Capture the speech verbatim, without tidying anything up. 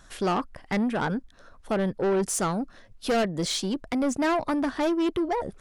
flock and run for an old sow, cured the sheep, and is now on the highway to wealth.